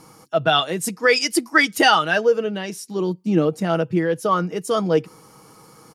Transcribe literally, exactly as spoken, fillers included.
about it's a great it's a great town. I live in a nice little, you know, town up here. It's on it's on like